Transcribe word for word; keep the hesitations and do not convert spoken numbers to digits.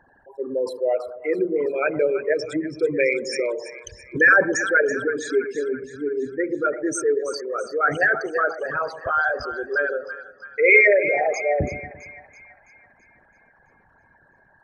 for the most part, in the room. I know that that's Jesus' domain. So now I just try to negotiate. Can we, can we think about this every once in a while? Do I have to watch the House Fires of Atlanta and the House of